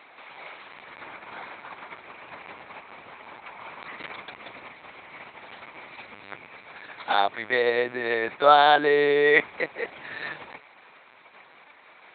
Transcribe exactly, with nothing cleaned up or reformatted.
Happy birthday to Ali.